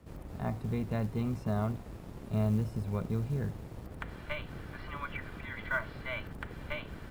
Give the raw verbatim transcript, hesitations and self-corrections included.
activate that ding sound, and this is what you'll hear.